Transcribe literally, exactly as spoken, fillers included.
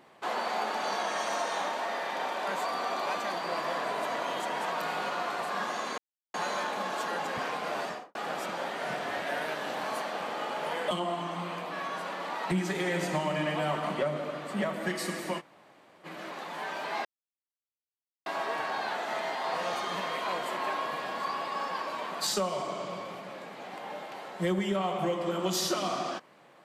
Um, these airs going in and out. Y'all, y'all fix some fun. So, here we are, Brooklyn. What's up?